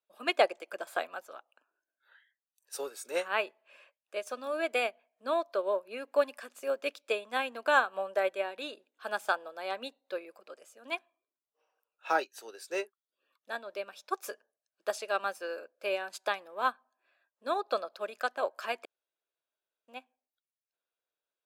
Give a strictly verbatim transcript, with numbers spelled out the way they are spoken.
褒めてあげてください、まずは。そうですね。はい。で、その上でノートを有効に活用できていないのが問題であり、花さんの悩みということですよね。はい、そうですね。なので、まあ、一つ私がまず提案したいのは、ノートの取り方を変えてね。